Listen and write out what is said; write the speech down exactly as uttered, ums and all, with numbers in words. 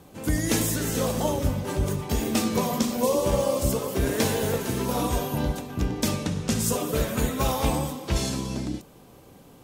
Peace is your home.